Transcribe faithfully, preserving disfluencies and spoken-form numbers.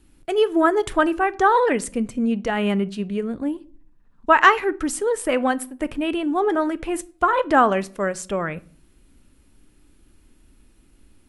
And you've won the twenty-five dollars, continued Diana jubilantly. Why, I heard Priscilla say once that the Canadian woman only pays five dollars for a story.